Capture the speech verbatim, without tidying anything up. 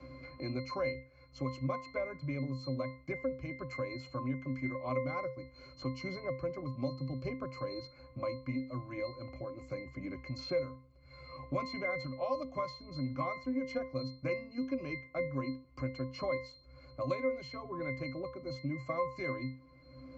in the tray. So it's much better to be able to select different paper trays from your computer automatically. So choosing a printer with multiple paper trays might be a real important thing for you to consider. Once you've answered all the questions and gone through your checklist, then you can make a great printer choice. Now later in the show, we're going to take a look at this newfound theory